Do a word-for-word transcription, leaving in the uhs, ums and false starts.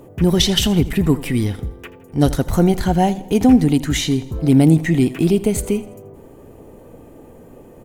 Nous recherchons les plus beaux cuirs. Notre premier travail est donc de les toucher, les manipuler et les tester.